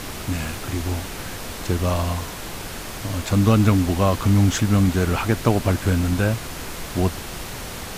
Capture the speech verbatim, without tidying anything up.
네, 그리고 제가 어, 전두환 정부가 금융실명제를 하겠다고 발표했는데 못